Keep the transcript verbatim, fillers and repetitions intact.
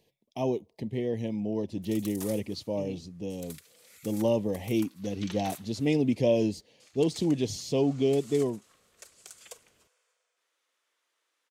I would compare him more to J J Redick as far as the the love or hate that he got, just mainly because those two were just so good. They were